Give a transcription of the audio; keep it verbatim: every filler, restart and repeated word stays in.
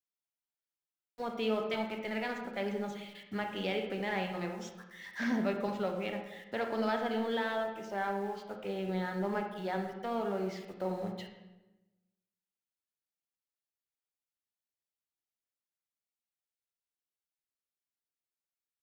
Como te digo, tengo que tener ganas porque a veces, no sé, maquillar y peinar ahí no me gusta, voy con flojera, pero cuando va a salir a un lado, que sea a gusto, que me ando maquillando y todo, lo disfruto mucho.